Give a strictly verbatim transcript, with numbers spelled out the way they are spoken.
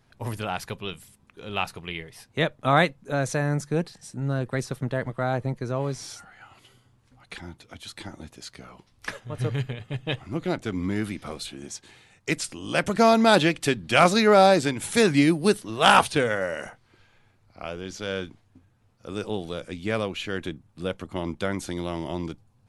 over the last couple of uh, last couple of years. Yep. All right. Uh, sounds good. Some uh, great stuff from Derek McGrath, I think, as always. I can't. I just can't let this go. What's up? I'm looking at the movie poster of this. It's leprechaun magic to dazzle your eyes and fill you with laughter. Uh, there's a a little uh, a yellow shirted leprechaun dancing along on the